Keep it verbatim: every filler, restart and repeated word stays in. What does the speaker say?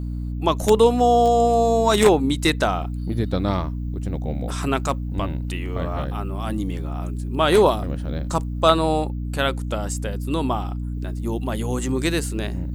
まあ子供はよう見てた見てたなうちの子も花かっぱっていう、うんはいはい、あのアニメがあるんですよ。まあ要は、ね、カッパのキャラクターしたやつのまあなんてよまあ幼児向けですね、